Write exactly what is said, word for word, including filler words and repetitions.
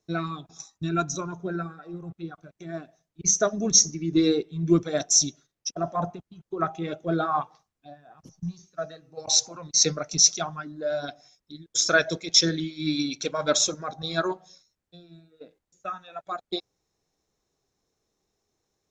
nella, nella zona quella europea, perché Istanbul si divide in due pezzi. C'è la parte piccola che è quella eh, a sinistra del Bosforo, mi sembra che si chiama il, il stretto che c'è lì, che va verso il Mar Nero, e sta nella parte